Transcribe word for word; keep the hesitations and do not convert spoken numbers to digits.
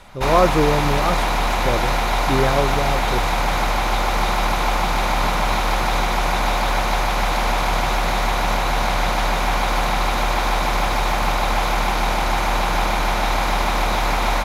The larger one was better. Yeah, I was out to.